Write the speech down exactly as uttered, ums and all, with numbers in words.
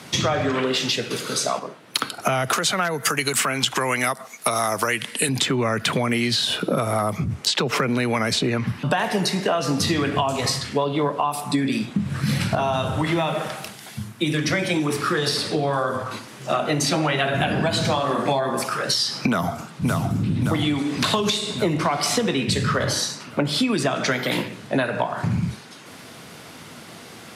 Describe your relationship with Chris Albert. Uh, Chris and I were pretty good friends growing up, uh, right into our twenties. Uh, still friendly when I see him. Back in two thousand two in August, while you were off duty, uh, were you out either drinking with Chris or uh, in some way at a, at a restaurant or a bar with Chris? No, no, no. Were you close in proximity to Chris when he was out drinking and at a bar?